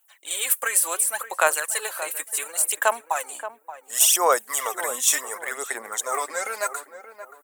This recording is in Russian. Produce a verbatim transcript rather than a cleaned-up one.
и в производственных показателях эффективности компании. Еще одним ограничением при выходе на международный рынок